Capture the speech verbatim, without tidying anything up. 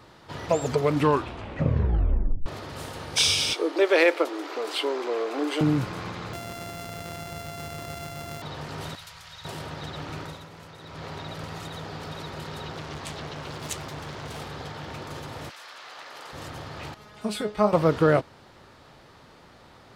Not with the window. It never happened, but it's all an illusion. That's where part of our ground.